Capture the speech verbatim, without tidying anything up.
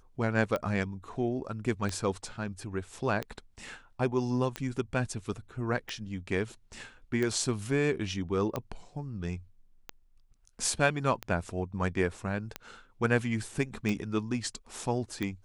Whenever I am cool and give myself time to reflect, I will love you the better for the correction you give, be as severe as you will upon me. Spare me not, therefore, my dear friend, whenever you think me in the least faulty,